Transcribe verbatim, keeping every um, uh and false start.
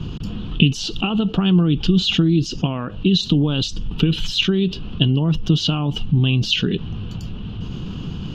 Its other primary two streets are east to west fifth Street and north to south Main Street.